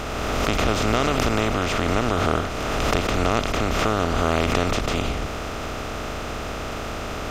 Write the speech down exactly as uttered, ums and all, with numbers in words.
Because none of the neighbors remember her, they cannot confirm her identity.